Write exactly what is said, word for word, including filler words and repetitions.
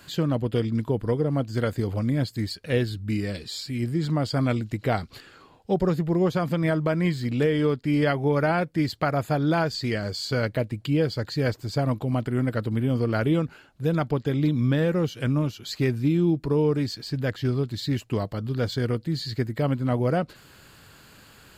από το ελληνικό πρόγραμμα της ραδιοφωνίας της ες μπι ες. Οι ειδήσεις μας αναλυτικά. Ο Πρωθυπουργός Άνθονι Αλμπανίζη λέει ότι η αγορά της παραθαλάσσιας κατοικίας αξίας τέσσερα κόμμα τρία εκατομμυρίων δολαρίων δεν αποτελεί μέρος ενός σχεδίου πρόωρης συνταξιοδότησής του. Απαντώντας σε ερωτήσεις σχετικά με την αγορά,